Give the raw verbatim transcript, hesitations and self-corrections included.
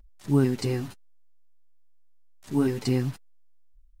Voodoo. Voodoo.